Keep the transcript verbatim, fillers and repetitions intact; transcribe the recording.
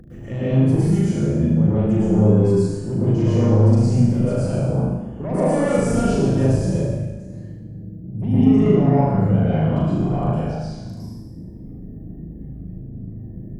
And for the future, when my digital world is winter show or teaching for that cycle. But also I got a special guest today. V J Walker coming back onto the podcast.